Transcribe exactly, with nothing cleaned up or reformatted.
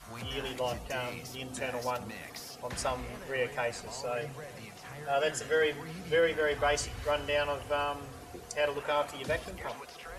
yearly like um, the internal one on some rare cases. So uh, that's a very, very, very basic rundown of um, how to look after your vacuum pump.